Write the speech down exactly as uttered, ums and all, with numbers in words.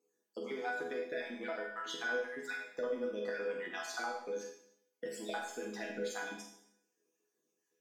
So we have a big thing with our calories. Like, don't even look at it in your desktop because it's less than ten percent